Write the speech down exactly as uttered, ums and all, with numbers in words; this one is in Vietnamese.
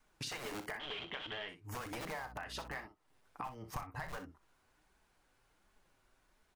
Xây dựng cảng biển Trần Đề vừa diễn ra tại Sóc Trăng, ông Phạm Thái Bình.